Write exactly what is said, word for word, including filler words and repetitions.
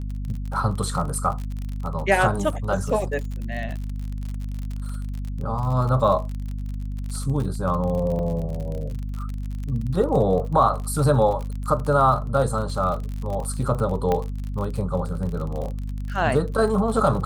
半年間ですか？あの、いや、ちょっとそうですね。いやー、なんか、すごいですね。あのー、でも、まあ、すいません、もう、勝手な第三者の好き勝手なことの意見かもしれませんけども、はい、絶対日本社会も